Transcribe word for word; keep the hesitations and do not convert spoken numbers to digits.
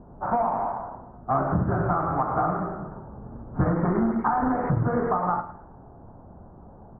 fort en mille neuf cent soixante, c'est un pays annexé par la